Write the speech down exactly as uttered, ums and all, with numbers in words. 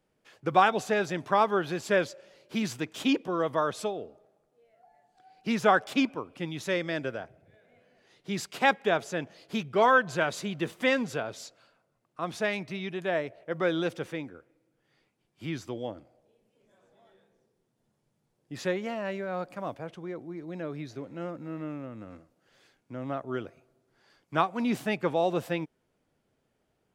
The Bible says in Proverbs, it says, He's the keeper of our soul. He's our keeper. Can you say amen to that? He's kept us and He guards us. He defends us. I'm saying to you today, everybody lift a finger. He's the one. You say, yeah, you, uh, come on, Pastor, we, we, we know He's the one. No, no, no, no, no, no. No, not really. Not when you think of all the things